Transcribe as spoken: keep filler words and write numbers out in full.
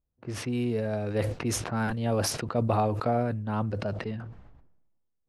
किसी अ, व्यक्ति स्थान या वस्तु का भाव का नाम बताते हैं।